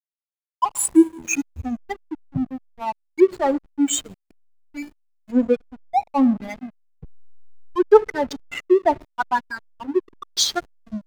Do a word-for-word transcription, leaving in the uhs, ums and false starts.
Ensuite, je prends quelques pommes de terre déjà épluchées et je vais couper en ailes. Untuk rajin sudah dapat nonton, share